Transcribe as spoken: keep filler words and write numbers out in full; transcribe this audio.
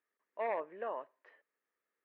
avlat